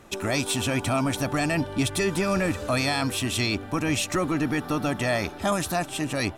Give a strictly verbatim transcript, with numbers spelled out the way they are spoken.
Great, says I told Mister Brennan. You still doing it? I am, says he, but I struggled a bit the other day. How is that, says I?